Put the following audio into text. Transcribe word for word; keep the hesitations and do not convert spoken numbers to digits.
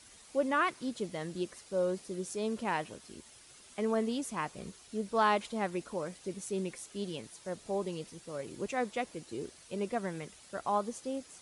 Would not each of them be exposed to the same casualties, and when these happen, be obliged to have recourse to the same expedients for upholding its authority which are objected to in a government for all the states?